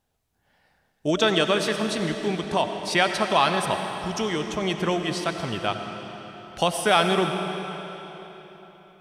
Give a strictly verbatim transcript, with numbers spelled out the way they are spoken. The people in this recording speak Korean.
오전 여덟 시 삼십육 분부터 지하차도 안에서 구조 요청이 들어오기 시작합니다. 버스 안으로